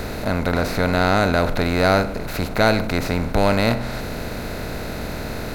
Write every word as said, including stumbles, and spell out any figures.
en relación a la austeridad fiscal que se impone